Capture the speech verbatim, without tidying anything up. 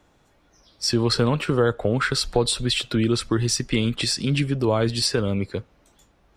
Se você não tiver conchas, pode substituí-las por recipientes individuais de cerâmica.